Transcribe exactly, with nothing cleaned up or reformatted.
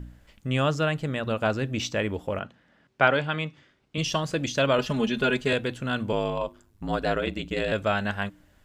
نیاز دارن که مقدار غذای بیشتری بخورن. برای همین این شانس بیشتر براشون وجود داره که بتونن با مادرای دیگه و نهنگ